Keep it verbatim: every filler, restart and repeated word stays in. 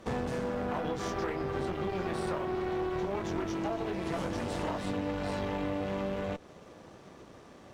Our strength is a luminous sun, towards which all intelligence blossoms.